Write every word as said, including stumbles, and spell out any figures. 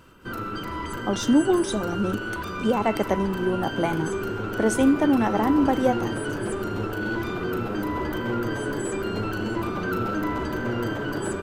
Els núvols a la nit, i ara que tenim lluna plena, presenten una gran varietat.